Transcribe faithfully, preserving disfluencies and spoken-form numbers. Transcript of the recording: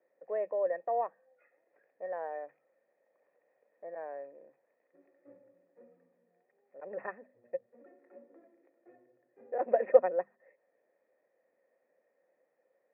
quê cô đến to nên là nên là lắm lá vẫn còn là